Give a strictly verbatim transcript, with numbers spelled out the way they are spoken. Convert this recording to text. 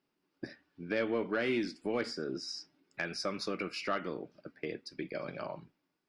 There were raised voices, and some sort of struggle appeared to be going on.